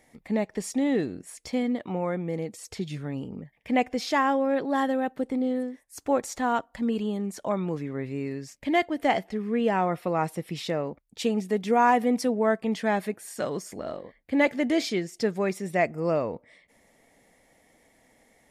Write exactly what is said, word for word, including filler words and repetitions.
Connect the snooze, ten more minutes to dream. Connect the shower, lather up with the news, sports talk, comedians, or movie reviews. Connect with that three-hour philosophy show. Change the drive into work and traffic so slow. Connect the dishes to voices that glow.